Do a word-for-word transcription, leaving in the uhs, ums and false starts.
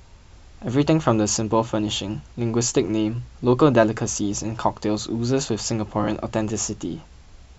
everything from the simple furnishing linguistic name local delicacies and cocktails oozes with Singaporean authenticity